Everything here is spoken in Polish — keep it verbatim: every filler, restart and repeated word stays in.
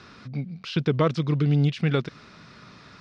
szyte bardzo grubymi nićmi, dlatego